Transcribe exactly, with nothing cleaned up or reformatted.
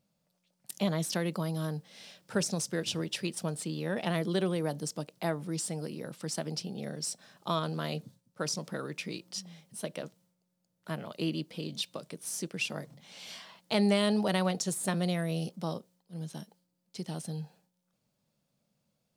And I started going on personal spiritual retreats once a year. And I literally read this book every single year for seventeen years on my personal prayer retreat. Mm-hmm. It's like a, I don't know, eighty-page book. It's super short. And then when I went to seminary, about, when was that? two thousand